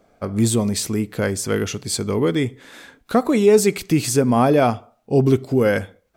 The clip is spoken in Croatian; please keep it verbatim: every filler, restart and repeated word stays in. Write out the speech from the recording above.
vizualnih slika i svega što ti se dogodi. Kako jezik tih zemalja oblikuje